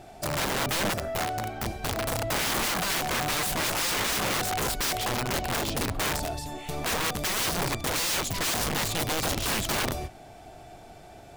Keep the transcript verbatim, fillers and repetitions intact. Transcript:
process.